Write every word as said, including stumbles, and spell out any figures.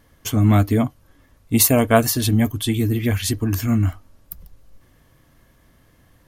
στο δωμάτιο, ύστερα κάθισε σε μια κουτσή και τρίπια χρυσή πολυθρόνα.